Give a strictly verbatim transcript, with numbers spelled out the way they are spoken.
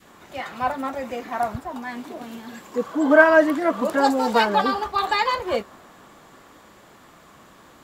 के मारा मारै देखाएर हुन्छ मान्छे यहाँ त्यो कुखुरालाई चाहिँ किन खुट्टामा बाँध्नु पर्दैन नि फेरि